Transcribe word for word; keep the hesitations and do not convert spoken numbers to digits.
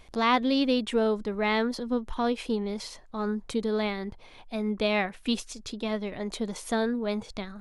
Gladly they drove the rams of Polyphemus on to the land, and there feasted together until the sun went down.